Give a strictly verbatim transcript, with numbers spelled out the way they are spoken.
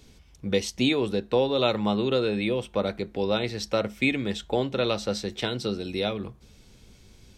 Vestíos de toda la armadura de Dios para que podáis estar firmes contra las acechanzas del diablo.